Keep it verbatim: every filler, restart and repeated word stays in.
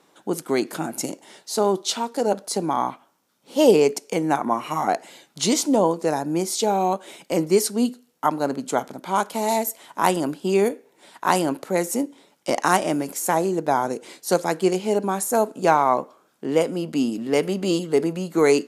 with great content. So chalk it up to my head and not my heart. Just know that I miss y'all. And this week, I'm going to be dropping a podcast. I am here. I am present. And I am excited about it. So if I get ahead of myself, y'all, let me be. Let me be. Let me be great.